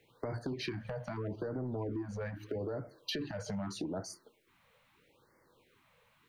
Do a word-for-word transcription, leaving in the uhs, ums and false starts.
وقتی شرکت عملکرد مالی ضعیف دارد چه کسی مسئول است؟